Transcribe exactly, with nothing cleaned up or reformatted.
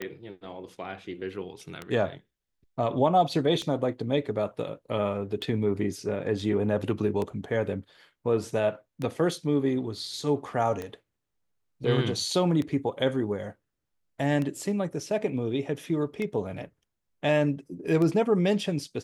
you know, all the flashy visuals and everything. Yeah. Uh, one observation I'd like to make about the uh, the two movies, uh, as you inevitably will compare them, was that the first movie was so crowded. There mm. were just so many people everywhere. And it seemed like the second movie had fewer people in it. And it was never mentioned specifically